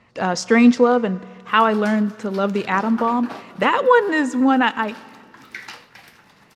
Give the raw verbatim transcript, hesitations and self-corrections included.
uh, Strangelove and How I Learned to Love the Atom Bomb. That one is one I, I